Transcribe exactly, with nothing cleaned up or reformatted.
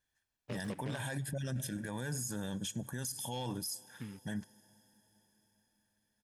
يعني كل ربنا. حاجة فعلا في الجواز آه، مش مقياس خالص. مم. ما